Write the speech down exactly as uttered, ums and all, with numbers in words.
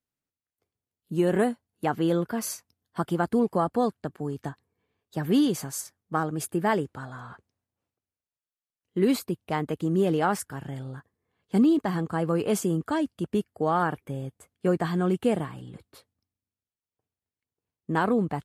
Jörö ja Vilkas hakivat ulkoa polttopuita, ja Viisas valmisti välipalaa. Lystikkään teki mieli askarrella, ja niinpä hän kaivoi esiin kaikki pikkuaarteet, joita hän oli keräillyt. Narunpäät